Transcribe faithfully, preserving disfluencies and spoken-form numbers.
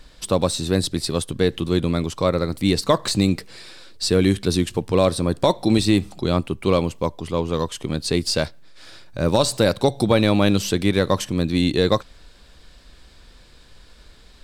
tabas siis Ventspilsi vastu peetud võidumängus kaare tagant viiest kaks ning see oli ühtlasi üks populaarsemaid pakkumisi, kui antud tulemus pakkus lausa kakskümmend seitse vastajat. Kokku pani oma ennustuse kirja kakskümmend viis